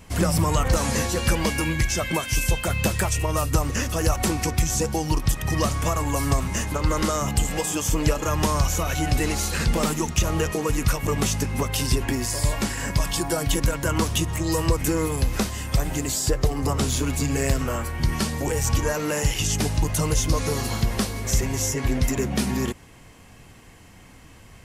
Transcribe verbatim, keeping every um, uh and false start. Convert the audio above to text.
Plazmalardan yakamadım bir çakmak şu sokakta kaçmalardan. Hayatın kötüyse olur tutkular paralanan. Na na na tuz basıyorsun yarama. Sahil deniz para yokken de olayı kavramıştık vakice biz. Acıdan kederden vakit bulamadım. Hanginizse ondan özür dileyemem. Bu eskilerle hiç mutlu tanışmadım. Seni sevindirebilirim.